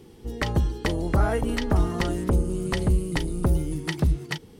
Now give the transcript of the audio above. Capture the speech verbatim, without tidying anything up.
providing money.